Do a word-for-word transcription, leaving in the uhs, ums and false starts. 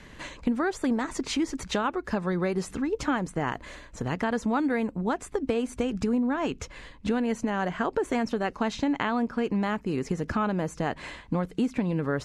Conversely, Massachusetts' job recovery rate is three times that. So that got us wondering, what's the Bay State doing right? Joining us now to help us answer that question, Alan Clayton Matthews. He's economist at Northeastern University.